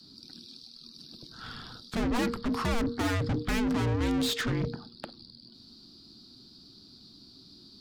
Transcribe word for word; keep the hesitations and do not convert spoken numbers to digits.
The work occurred by the bank on Main Street.